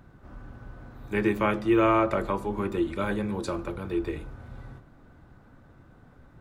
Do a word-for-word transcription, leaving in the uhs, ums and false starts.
你哋快啲啦！大舅父佢哋而家喺欣澳站等緊你哋。